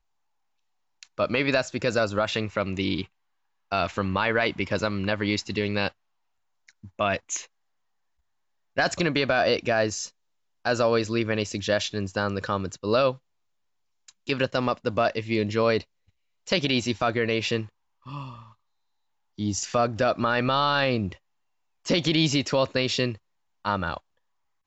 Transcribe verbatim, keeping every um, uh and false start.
But maybe that's because I was rushing from the uh, from my right, because I'm never used to doing that. But that's going to be about it, guys. As always, leave any suggestions down in the comments below. Give it a thumb up the butt if you enjoyed. Take it easy, Fugger Nation. He's fugged up my mind. Take it easy, twelfth Nation. I'm out.